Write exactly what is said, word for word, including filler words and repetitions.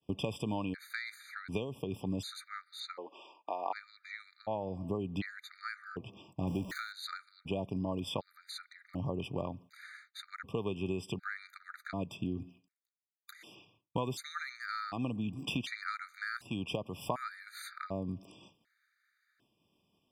your testimony of faith through their faithfulness as well. So uh, I hold you all very dear to my heart uh, because I hold Jack and Marty Sullivan so dear to my heart as well. So what a privilege it is to bring the Word of God to you. Well, this morning uh, I'm going to be teaching out of Matthew chapter five. Um,